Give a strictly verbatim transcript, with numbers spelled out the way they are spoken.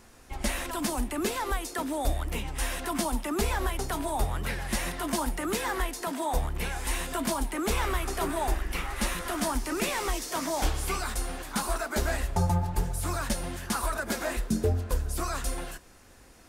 Don't want me, I might the want. Don't want me, I might the want. Don't want me, I might the want. Don't want me, I might the want. Don't want me, I might the want. Suga, acorda bebé. Suga, acorda bebé.